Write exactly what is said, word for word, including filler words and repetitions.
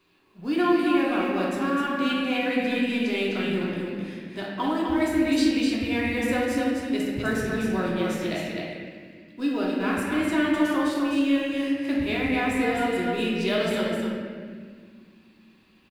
We don't care about what Tom, Dick, Harry, Jenny, and James are doing. The only person you should be comparing yourself to is the person you were yesterday. We will not spend time on social media comparing ourselves and being jealous of